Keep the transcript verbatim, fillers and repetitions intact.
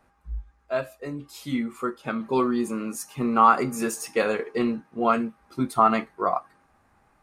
F and Q, for chemical reasons, cannot exist together in one plutonic rock.